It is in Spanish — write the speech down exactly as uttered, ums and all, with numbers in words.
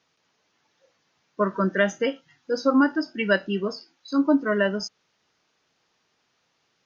Por contraste, los formatos privativos son controlados